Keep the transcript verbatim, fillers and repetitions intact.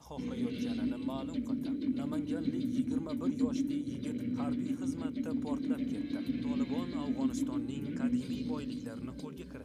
xohlayotganini ma'lum qildi. Namanganlik yigirma bir yoshli yigit harbiy xizmatda portlab ketdi. Tolibon Afg'onistonning qadimiy boyliklarini qo'lga kiritdi.